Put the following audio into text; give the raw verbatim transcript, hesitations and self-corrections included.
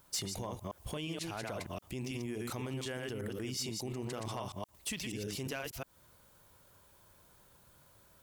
情况，欢迎查找并订阅 Common Gender 的微信公众账号，具体的添加